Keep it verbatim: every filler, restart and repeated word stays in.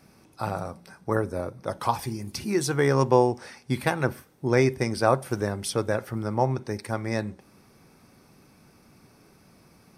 uh, where the, the coffee and tea is available. You kind of lay things out for them so that from the moment they come in,